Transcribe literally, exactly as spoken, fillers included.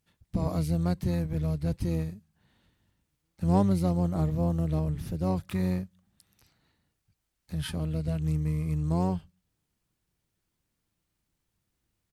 با عظمت ولادت امام زمان اروان و له الفدا که انشاءالله در نیمه این ماه